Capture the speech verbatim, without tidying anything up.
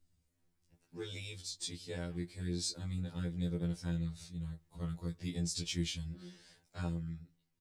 relieved to hear, because I mean, I've never been a fan of, you know, quote unquote, the institution. Mm-hmm. um,